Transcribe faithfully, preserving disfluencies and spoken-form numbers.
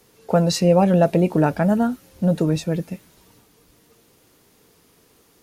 Cuando se llevaron la película a Canadá, no tuve suerte.